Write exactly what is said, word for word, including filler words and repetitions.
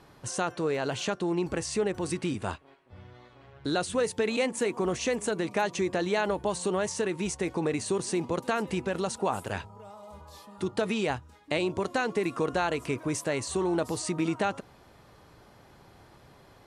Satoe ha lasciato un'impressione positiva. La sua esperienza e conoscenza del calcio italiano possono essere viste come risorse importanti per la squadra. Tuttavia, è importante ricordare che questa è solo una possibilità.